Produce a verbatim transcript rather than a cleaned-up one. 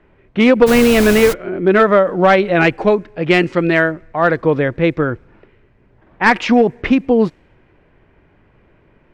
Guido Bellini and Minerva write, and I quote again from their article, their paper, actual people's